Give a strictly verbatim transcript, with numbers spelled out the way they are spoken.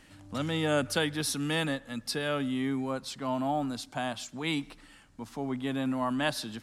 Let me uh, take just a minute and tell you what's gone on this past week before we get into our message.